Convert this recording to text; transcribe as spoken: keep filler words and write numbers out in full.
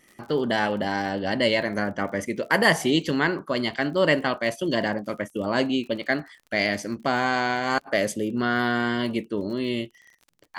Satu udah udah gak ada ya rental-rental P S gitu. Ada sih, cuman kebanyakan tuh rental P S tuh gak ada rental P S dua lagi. Kebanyakan P S empat, P S lima gitu. Wih,